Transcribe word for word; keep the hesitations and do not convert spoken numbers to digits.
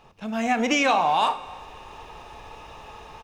ทำไมอ่ะไม่ดีหรอ